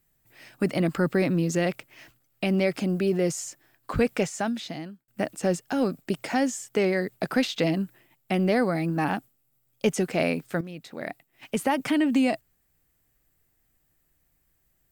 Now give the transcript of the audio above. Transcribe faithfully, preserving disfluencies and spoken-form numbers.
with inappropriate music. And there can be this quick assumption that says, oh, because they're a Christian and they're wearing that, it's okay for me to wear it. Is that kind of the